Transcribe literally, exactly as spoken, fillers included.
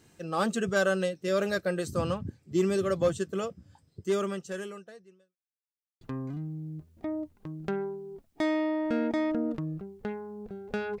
నాంచుడి బేరాన్ని తీవ్రంగా ఖండిస్తున్నాం. దీని మీద కూడా భవిష్యత్తులో తీవ్రమైన చర్యలు ఉంటాయి. దీని మీద